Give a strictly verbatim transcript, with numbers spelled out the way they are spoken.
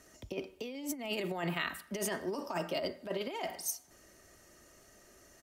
It is negative one half. It doesn't look like it, but it is.